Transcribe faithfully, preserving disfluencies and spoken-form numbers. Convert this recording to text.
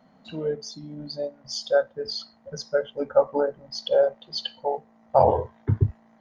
to its use in statistics, especially calculating statistical power.